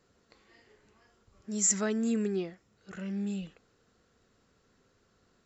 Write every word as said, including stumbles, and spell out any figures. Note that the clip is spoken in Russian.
не звони мне ramil'